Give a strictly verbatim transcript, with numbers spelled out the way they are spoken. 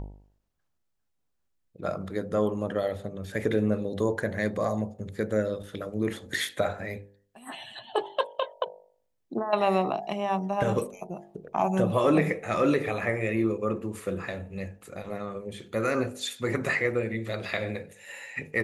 لا بجد أول مرة أعرف. أنا فاكر إن الموضوع كان هيبقى أعمق من كده في العمود الفقري بتاعها يعني. لا لا لا لا، هي عندها نفس طب عدد طب عدد هقول لك هقول لك على حاجة غريبة برضو في الحيوانات. أنا مش بدأنا نكتشف بجد حاجات غريبة عن الحيوانات.